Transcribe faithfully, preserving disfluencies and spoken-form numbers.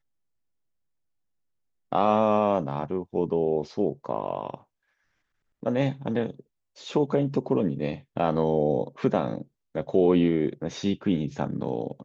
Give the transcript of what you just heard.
ああ、なるほど、そうか。まあね、あれ、紹介のところにね、あの、普段、こういう飼育員さんの